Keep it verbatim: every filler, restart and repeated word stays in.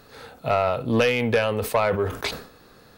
uh, laying down the fiber